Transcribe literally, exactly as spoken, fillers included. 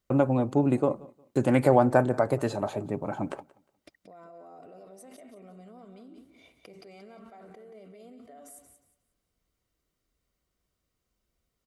con el público de tener que aguantarle paquetes a la gente, por ejemplo. Wow, wow. Lo que pasa es que por lo menos a mí, que estoy en la parte de ventas,